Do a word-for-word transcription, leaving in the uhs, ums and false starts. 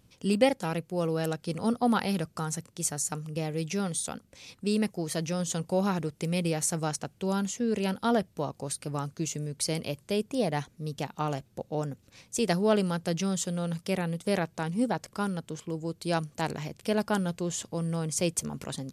Libertaaripuolueellakin on oma ehdokkaansa kisassa, Gary Johnson. Viime kuussa Johnson kohahdutti mediassa vastattuaan Syyrian Aleppoa koskevaan kysymykseen, ettei tiedä, mikä Aleppo on. Siitä huolimatta Johnson on kerännyt verrattain hyvät kannatusluvut ja tällä hetkellä kannatus on noin seitsemän prosenttia.